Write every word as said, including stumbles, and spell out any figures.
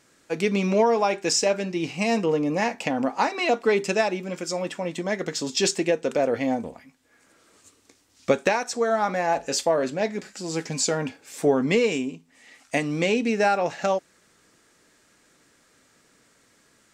give me more like the seven D handling in that camera, I may upgrade to that even if it's only twenty-two megapixels just to get the better handling. But that's where I'm at as far as megapixels are concerned for me, and maybe that'll help